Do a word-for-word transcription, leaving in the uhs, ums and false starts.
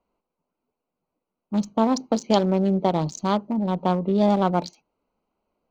Estava especialment interessat en la teoria de la versió.